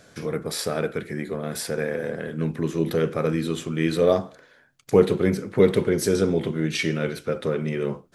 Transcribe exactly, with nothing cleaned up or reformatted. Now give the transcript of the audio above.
ci vorrei passare perché dicono essere il non plus ultra del paradiso sull'isola. Puerto, Prin- Puerto Princesa è molto più vicina rispetto al Nido.